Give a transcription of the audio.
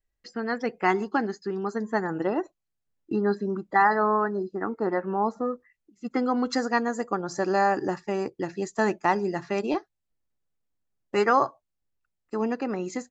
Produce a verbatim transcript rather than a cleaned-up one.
Personas de Cali cuando estuvimos en San Andrés y nos invitaron y dijeron que era hermoso. Y sí tengo muchas ganas de conocer la, la, fe- la fiesta de Cali, la feria, pero qué bueno que me dices